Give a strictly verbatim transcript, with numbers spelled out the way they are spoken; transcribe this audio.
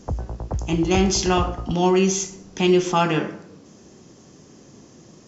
and Lancelot Maurice Pennefather.